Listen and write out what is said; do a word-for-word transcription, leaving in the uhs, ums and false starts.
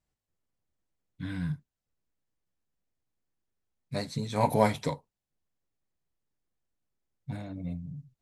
うん。第一印象は怖い人。うん。